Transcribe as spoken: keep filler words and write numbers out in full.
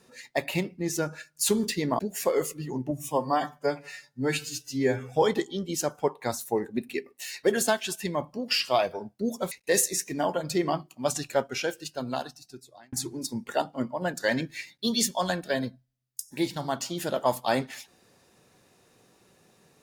Erkenntnisse zum Thema Buchveröffentlichen und Buchvermarkten möchte ich dir heute in dieser Podcast-Folge mitgeben. Wenn du sagst, das Thema Buchschreiber und Buch, das ist genau dein Thema, was dich gerade beschäftigt, dann lade ich dich dazu ein, zu unserem brandneuen Online-Training. In diesem Online-Training gehe ich nochmal tiefer darauf ein,